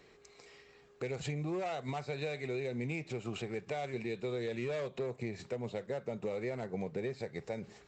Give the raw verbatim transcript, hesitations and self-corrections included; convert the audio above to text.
Pero sin duda, más allá de que lo diga el ministro, su secretario, el director de Vialidad o todos que estamos acá, tanto Adriana como Teresa, que están